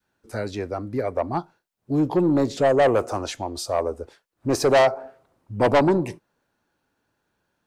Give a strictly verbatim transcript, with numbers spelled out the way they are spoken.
tercih eden bir adama uygun mecralarla tanışmamı sağladı. Mesela babamın